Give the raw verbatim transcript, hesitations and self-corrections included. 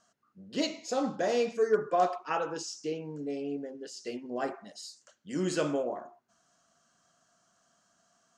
Get some bang for your buck out of the Sting name and the Sting likeness. Use them more.